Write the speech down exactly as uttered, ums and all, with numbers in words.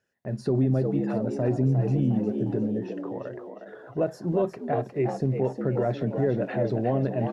And so we might be tonicizing D with a diminished chord. Let's look at a simple progression here that has one and